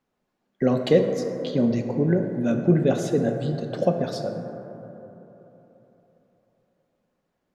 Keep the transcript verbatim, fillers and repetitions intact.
L'enquête qui en découle va bouleverser la vie de trois personnes.